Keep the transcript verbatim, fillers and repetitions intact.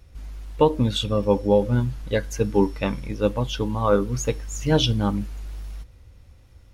Podniósł żwawo głowę, jak cebulkę, i zobaczył mały wózek z jarzynami.